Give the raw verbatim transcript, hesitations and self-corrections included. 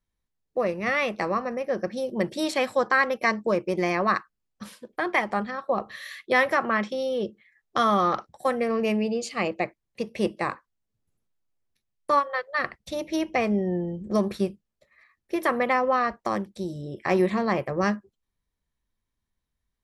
ป่วยง่ายแต่ว่ามันไม่เกิดกับพี่เหมือนพี่ใช้โควต้าในการป่วยไปแล้วอะตั้งแต่ตอนห้าขวบย้อนกลับมาที่เอ่อคนในโรงเรียนวินิจฉัยแต่ผิดผิดอะตอนนั้นอะที่พี่เป็นลมพิษพี่จำไม่ได้ว่าตอนกี่อายุเท่าไหร่แต่ว่า